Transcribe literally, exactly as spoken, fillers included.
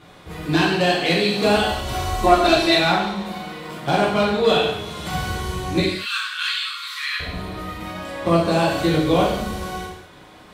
Nanda Erika, Kota Serang, harapan dua. Nikla Ayu, Kota Cilegon,